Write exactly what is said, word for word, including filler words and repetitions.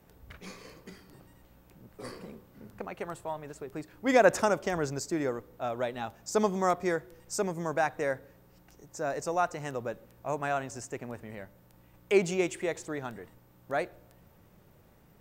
Can my cameras follow me this way, please? We got a ton of cameras in the studio uh, right now. Some of them are up here. Some of them are back there. It's, uh, it's a lot to handle, but I hope my audience is sticking with me here. A G H P X three hundred, right?